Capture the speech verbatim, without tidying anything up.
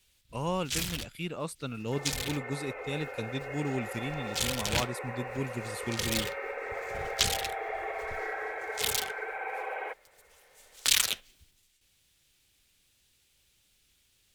اه الفيلم الاخير اصلا اللي هو ديد بول الجزء الثالث، كان ديد بول وولفرين الاتنين مع بعض، اسمه ديد بول فيرسس وولفرين.